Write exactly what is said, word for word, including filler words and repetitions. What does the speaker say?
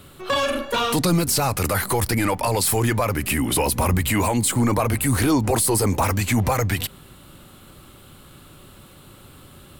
Tot en met zaterdag kortingen op alles voor je barbecue. Zoals barbecue handschoenen, barbecue grillborstels en barbecue barbecue.